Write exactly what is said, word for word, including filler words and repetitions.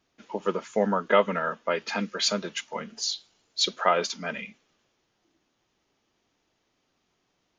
over the former governor by ten percentage points surprised many.